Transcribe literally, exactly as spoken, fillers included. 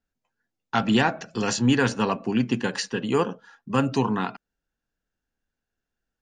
Aviat les mires de la política exterior van tornar